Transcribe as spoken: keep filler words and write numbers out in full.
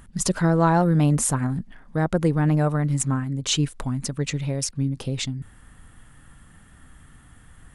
Mister Carlyle remained silent, rapidly running over in his mind the chief points of Richard Hare's communication.